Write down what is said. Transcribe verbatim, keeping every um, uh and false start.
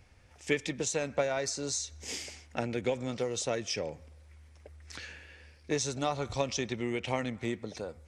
fifty percent by ISIS, and the government are a sideshow. This is not a country to be returning people to.